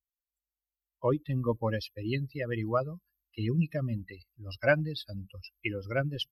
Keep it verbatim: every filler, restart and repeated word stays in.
Hoy tengo por experiencia averiguado que únicamente los grandes santos y los grandes